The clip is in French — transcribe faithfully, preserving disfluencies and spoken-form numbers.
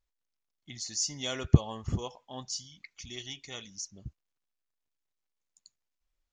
Il se signale par un fort anticléricalisme.